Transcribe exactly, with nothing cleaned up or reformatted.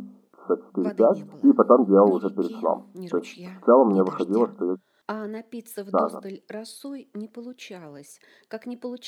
кстати, перепять, и потом делал ни уже реки, перед сном. Ни То есть ручья, в целом мне выходило, дождя. что я... А напиться вдосталь да, росой не получалось, как не получалось